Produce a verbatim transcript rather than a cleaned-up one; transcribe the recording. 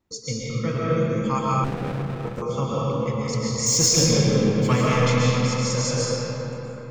incredibly popular with the public and is consistently financially successful.